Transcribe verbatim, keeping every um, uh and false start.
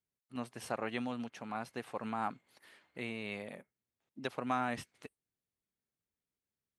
nos desarrollemos mucho más de forma, eh, de forma este,